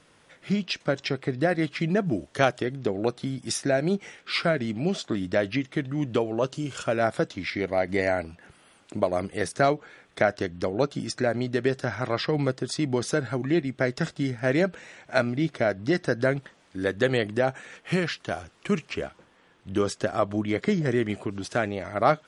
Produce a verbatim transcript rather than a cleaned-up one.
هیچ پەرچەکردارێکی نەبوو کاتێک دەوڵەتی ئیسلامی شاری مووسڵی داگیر کرد و دەوڵەتی خەلافەتیشی ڕاگەیان. بەڵام ئێستا و کاتێک دەوڵەتی ئیسلامی دەبێتە هەڕەشە و مەترسی بۆ سەر هەولێری پایتەختی هەرێم، ئەمریکا دێتە دەنگ لە دەمێکدا هێشتا تورکیا دۆستە ئابووریەکەی هەرێمی کوردستانی عێراق